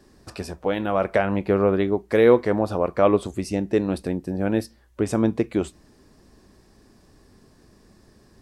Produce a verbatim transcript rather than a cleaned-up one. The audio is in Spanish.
que se pueden abarcar, mi querido Rodrigo. Creo que hemos abarcado lo suficiente. Nuestra intención es precisamente que usted